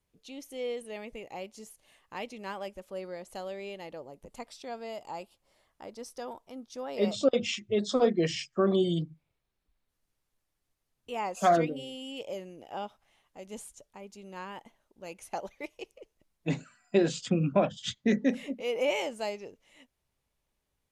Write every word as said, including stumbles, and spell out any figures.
juices and everything. I just, I do not like the flavor of celery, and I don't like the texture of it. I, I just don't enjoy it. It's like it's like a stringy. Yeah, it's stringy, of... and oh, I just I do not like celery. It's too much. It is. I just